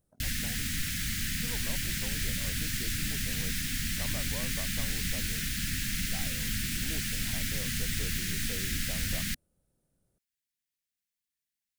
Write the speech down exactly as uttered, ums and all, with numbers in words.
感到焦虑。这个我们要补充一点哦，就截至目前为止，港版国安法上路三年以来哦，其实目前还没有针对就是非香港